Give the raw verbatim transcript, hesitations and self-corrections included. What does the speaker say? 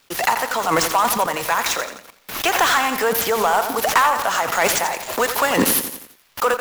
with ethical and responsible manufacturing. Get the high-end goods you'll love without the high price tag with Quince. Go to